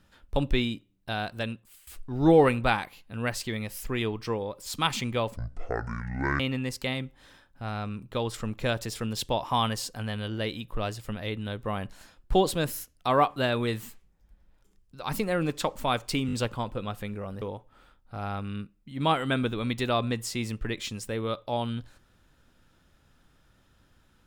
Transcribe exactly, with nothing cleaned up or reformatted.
Pompey uh, then f- roaring back and rescuing a three-all draw, smashing goal from Lane in this game. Um, goals from Curtis from the spot, Harness, and then a late equaliser from Aidan O'Brien. Portsmouth are up there with, I think they're in the top five teams. I can't put my finger on this. Um, you might remember that when we did our mid-season predictions, they were on